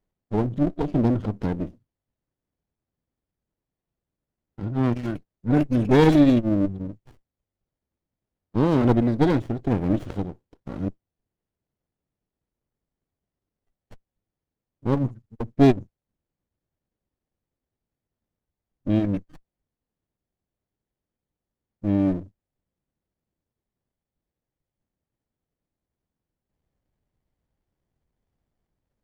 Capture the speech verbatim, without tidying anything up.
واحنا خدت عليه. انا أنا بالنسبه لي، اه انا بالنسبه لي انشيلوتي ما بيعملش خطط. يعني هو بس- مم، مم،